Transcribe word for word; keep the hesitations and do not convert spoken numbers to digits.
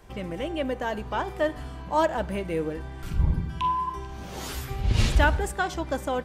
मिलेंगे मिताली पालकर और Abhay Deol. Star plus का शो कसौटी